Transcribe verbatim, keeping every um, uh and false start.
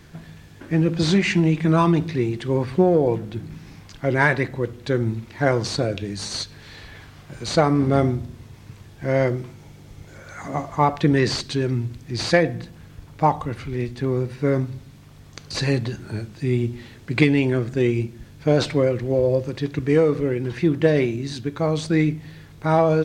in a position economically to afford an adequate um, health service. Some um, um, optimist um, is said apocryphally to have um, said at the beginning of the First World War that it'll be over in a few days because the powers